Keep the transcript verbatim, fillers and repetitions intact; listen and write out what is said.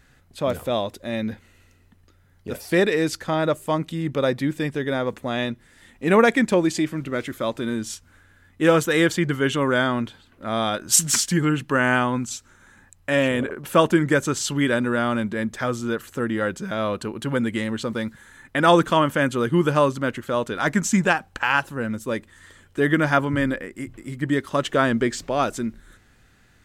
That's how no. I felt. And yes. the fit is kind of funky, but I do think they're going to have a plan. You know what I can totally see from Demetri Felton is, you know, it's the A F C divisional round, uh, Steelers, Browns, and sure. Felton gets a sweet end around and, and touses it for thirty yards out to, to win the game or something. And all the common fans are like, who the hell is Demetri Felton? I can see that path for him. It's like they're going to have him in, he, he could be a clutch guy in big spots. And